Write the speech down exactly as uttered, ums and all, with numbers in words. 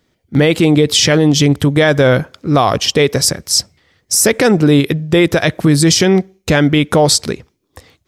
making it challenging to gather large datasets. Secondly, data acquisition can be costly.